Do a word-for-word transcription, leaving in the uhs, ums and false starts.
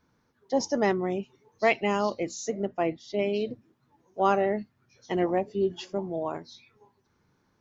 Just a memory. Right now it signified shade, water, and a refuge from war.